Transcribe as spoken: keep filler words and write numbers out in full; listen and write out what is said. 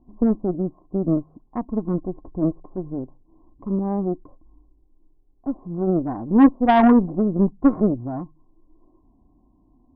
Sem ser de insistirmos, há perguntas que temos que fazer. Como hábito, a fidelidade não será um egoísmo terrível?